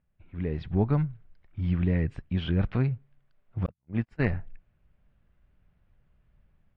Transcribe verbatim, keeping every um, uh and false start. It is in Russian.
являясь Богом, является и жертвой в одном лице.